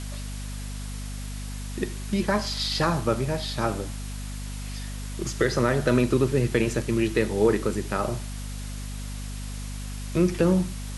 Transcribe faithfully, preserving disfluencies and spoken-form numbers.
Me rachava, me rachava. Os personagens também tudo foi referência a filme de terror e coisa e tal. Então,